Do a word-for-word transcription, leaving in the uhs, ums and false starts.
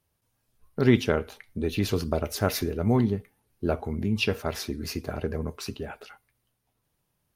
Richard, deciso a sbarazzarsi della moglie, la convince a farsi visitare da uno psichiatra.